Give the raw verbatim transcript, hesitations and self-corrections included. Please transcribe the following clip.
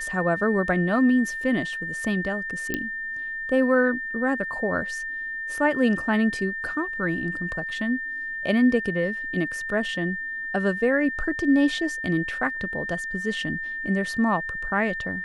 however, were by no means finished with the same delicacy. They were rather coarse, slightly inclining to coppery in complexion, and indicative, in expression, of a very pertinacious and intractable disposition in their small proprietor.